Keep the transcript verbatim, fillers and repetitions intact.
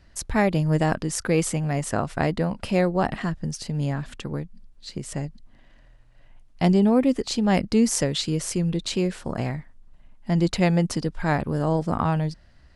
It's parting without disgracing myself. I don't care what happens to me afterward, she said. And in order that she might do so, she assumed a cheerful air, and determined to depart with all the honours